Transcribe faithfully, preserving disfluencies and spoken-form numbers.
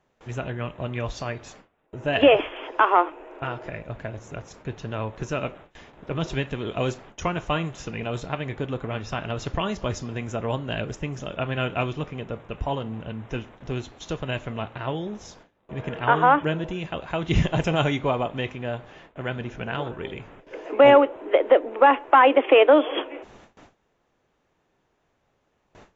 Is that on, on your site there? Yes. Uh-huh. Ah, okay, okay, that's, that's good to know. Because uh, I must admit that I was trying to find something, and I was having a good look around your site, and I was surprised by some of the things that are on there. It was things like, I mean, I, I was looking at the, the pollen, and there, there was stuff on there from like owls. You make an owl uh-huh. remedy? How how do you? I don't know how you go about making a, a remedy from an owl, really. Well, oh. the, the, by the feathers.